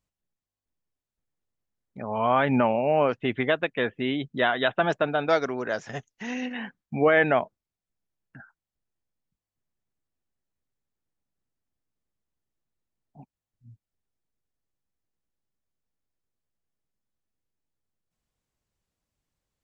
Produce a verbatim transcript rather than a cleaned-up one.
Ay, no, sí, fíjate que sí, ya, ya hasta me están dando agruras. Bueno,